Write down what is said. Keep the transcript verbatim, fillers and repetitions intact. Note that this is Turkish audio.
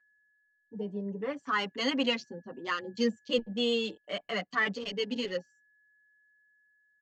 Dediğim gibi sahiplenebilirsin tabii. Yani cins kedi, e evet tercih edebiliriz.